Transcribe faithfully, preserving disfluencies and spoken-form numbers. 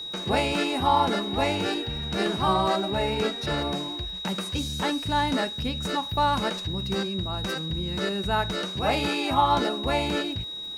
Way Holloway, will Holloway Joe. Als ich ein kleiner Keks noch war, hat Mutti mal zu mir gesagt, Way Holloway,